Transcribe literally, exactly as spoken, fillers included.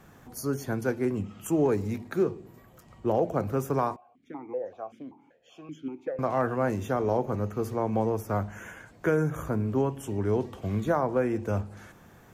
之前再给你做一个老款特斯拉价格往下放，新车降到二十万以下，老款的特斯拉 Model 三，跟很多主流同价位的